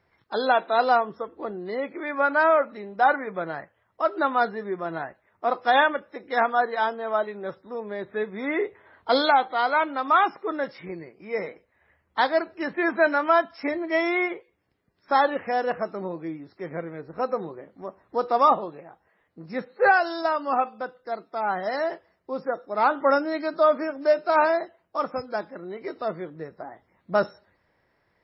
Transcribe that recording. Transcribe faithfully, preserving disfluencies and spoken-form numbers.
अल्लाह ताला हम सबको नेक भी बनाए और दीनदार भी बनाए और नमाजी भी बनाए, और क़यामत के हमारी आने वाली नस्लों में से भी अल्लाह ताला नमाज को न छीने। ये है, अगर किसी से नमाज छीन गई सारी खैरें खत्म हो गई, उसके घर में से खत्म हो गए, वो, वो तबाह हो गया। जिससे अल्लाह मोहब्बत करता है उसे कुरान पढ़ने की तौफीक देता है और सजदा करने की तौफीक देता है। बस